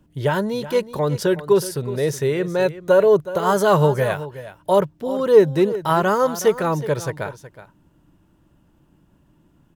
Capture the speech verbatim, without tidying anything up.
Yanni के concert को सुनने से मैं तरोताज़ा हो गया और पूरे दिन आराम से काम कर सका।